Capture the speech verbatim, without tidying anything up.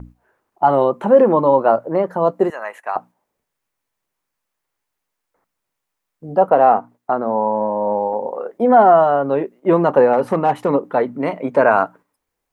あの、食べるものがね、変わってるじゃないすか。だから、あの、今の世ん中ではそんな人のがいね、いたら